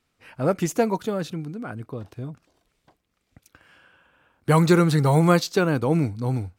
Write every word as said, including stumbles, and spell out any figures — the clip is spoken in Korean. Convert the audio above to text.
아마 비슷한 걱정하시는 분들 많을 것 같아요. 명절 음식 너무 맛있잖아요. 너무 너무.